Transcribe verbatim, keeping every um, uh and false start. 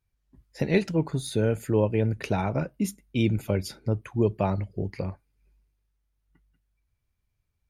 Sein älterer Cousin Florian Klarer ist ebenfalls Naturbahnrodler.